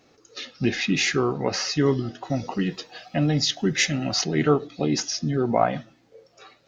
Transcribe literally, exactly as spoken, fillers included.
The fissure was sealed with concrete and the inscription was later placed nearby.